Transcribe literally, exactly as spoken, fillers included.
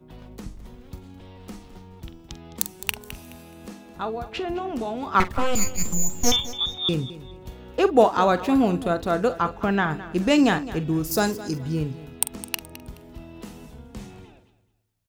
Awotwe no mbon akron Ibo awotwe ho ntoatodo akron a ibenya eduson ebien